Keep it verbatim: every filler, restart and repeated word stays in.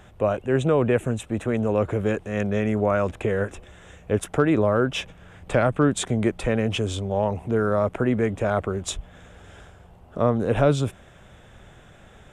but there's no difference between the look of it and any wild carrot. It's pretty large. Taproots can get ten inches long. They're uh, pretty big taproots. Um, it has a